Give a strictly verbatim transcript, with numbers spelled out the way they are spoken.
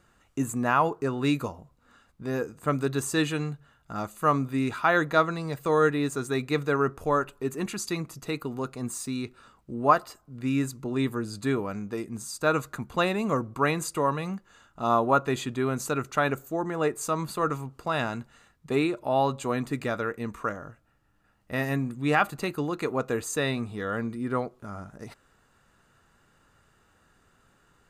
is now illegal. The, from the decision uh, from the higher governing authorities as they give their report, it's interesting to take a look and see what these believers do. And they, instead of complaining or brainstorming uh, what they should do, instead of trying to formulate some sort of a plan, they all join together in prayer. And we have to take a look at what they're saying here. And you don't... Uh,